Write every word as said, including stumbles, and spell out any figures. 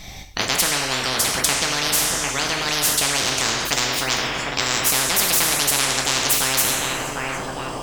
Uh, that's our number one goal, is to protect their money, grow their money, to generate income for them forever. Uh, so those are just some of the things that I would look at as far as, as, far as